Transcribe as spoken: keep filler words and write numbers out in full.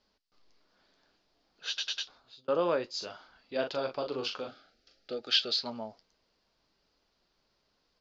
Здорово, Яйца. Я твоя подружка. Только что сломал.